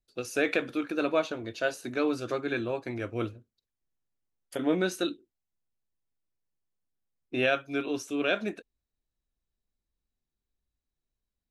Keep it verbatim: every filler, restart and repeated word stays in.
بس هي كانت بتقول كده لابوها عشان ما كانتش عايز تتجوز الراجل اللي هو كان جابه لها. فالمهم يستل... يا ابن الاسطوره يا ابني انت-